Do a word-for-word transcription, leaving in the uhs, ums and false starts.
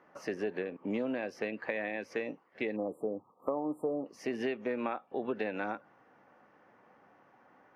စစ်စစ်တဲ့မြို့နယ်အဆင့်ခရိုင်အဆင့်ပြည်နယ်အဆင့်သုံးဆင့်စစ်စစ်ပင်မှာဥပဒေနာ